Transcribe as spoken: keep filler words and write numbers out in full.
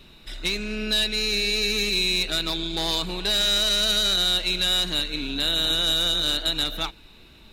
إنني أنا الله لا إله إلا أنا فاعبدون